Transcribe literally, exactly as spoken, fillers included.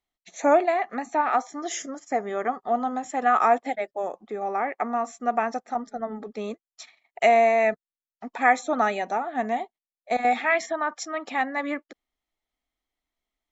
Şöyle, mesela aslında şunu seviyorum. Ona mesela alter ego diyorlar ama aslında bence tam tanımı bu değil. Eee, persona ya da hani eee, her sanatçının kendine bir